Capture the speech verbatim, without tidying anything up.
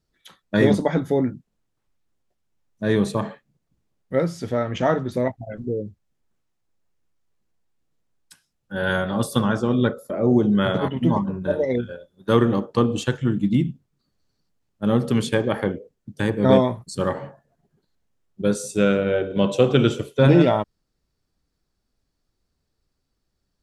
اللي هو ايوه. صباح الفل. ايوه صح. بس فمش عارف بصراحه هيعملوا إيه. آه، انا اصلا عايز اقول لك في اول انت ما كنت بتقول اعلنوا كنت عن بتتابع ايه؟ دوري الابطال بشكله الجديد، انا قلت مش هيبقى حلو، كنت هيبقى بايخ اه. بصراحه. بس آه، الماتشات اللي ليه شفتها، يا عم؟